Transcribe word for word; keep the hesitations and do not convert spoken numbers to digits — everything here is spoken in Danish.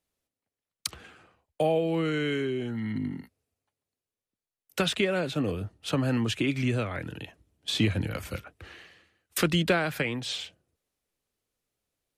Og øh, der sker der altså noget, som han måske ikke lige havde regnet med, siger han i hvert fald. Fordi der er fans